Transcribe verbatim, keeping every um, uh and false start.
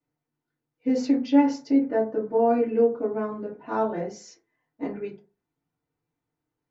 He suggested that the boy look around the palace and return.